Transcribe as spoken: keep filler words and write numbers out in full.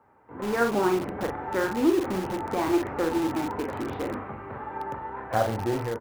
We are going to put serving in Hispanic Serving Institution. Having been here